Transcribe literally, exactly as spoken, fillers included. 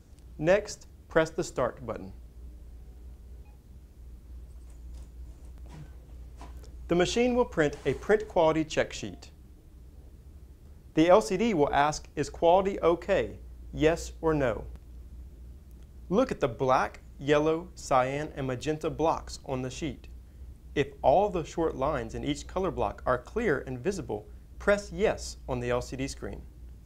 Next, press the Start button. The machine will print a print quality check sheet. The L C D will ask, is quality okay, yes or no? Look at the black, yellow, cyan, and magenta blocks on the sheet. If all the short lines in each color block are clear and visible, press yes on the L C D screen.